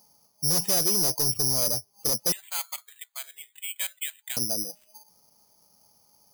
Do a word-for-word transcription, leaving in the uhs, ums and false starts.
No se avino con su nuera, propensa a participar en intrigas y escándalos.